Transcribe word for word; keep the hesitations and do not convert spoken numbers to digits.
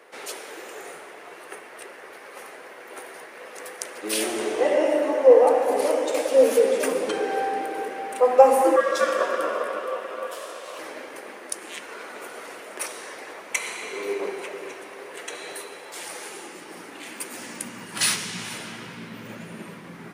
Evet, bu var. Çok iyi. Bak bastım.